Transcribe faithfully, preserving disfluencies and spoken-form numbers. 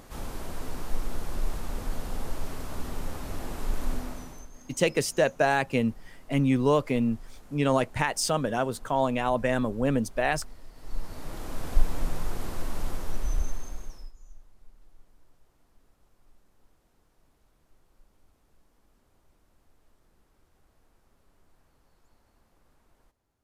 You take a step back and and you look, and you know, like Pat Summitt, I was calling Alabama women's basketball.